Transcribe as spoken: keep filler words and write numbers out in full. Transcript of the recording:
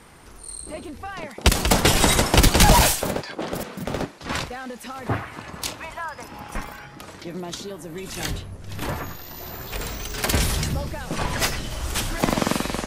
Taking fire. Down to target. Reloading. Give my shields a recharge. Smoke out.